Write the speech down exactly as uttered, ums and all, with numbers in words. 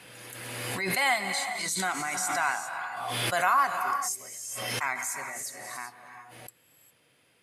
Revenge is not my style, but obviously, accidents will happen.